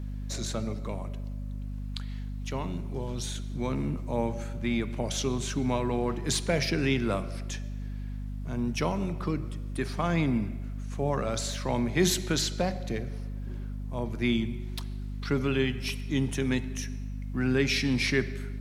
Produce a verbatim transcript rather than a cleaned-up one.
the Son of God. John was one of the apostles whom our Lord especially loved. And John could define for us from his perspective of the privileged, intimate relationship